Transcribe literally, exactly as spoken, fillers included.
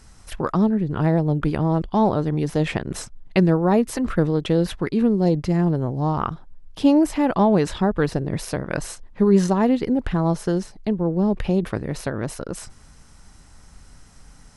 were honored in Ireland beyond all other musicians, and their rights and privileges were even laid down in the law. Kings had always harpers in their service, who resided in the palaces and were well paid for their services.